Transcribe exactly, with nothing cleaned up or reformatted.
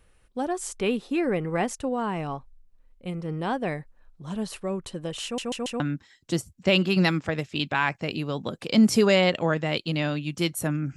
"Let us stay here and rest a while." And another, "Let us row to the shore." Um, just thanking them for the feedback that you will look into it, or that, you know, you did some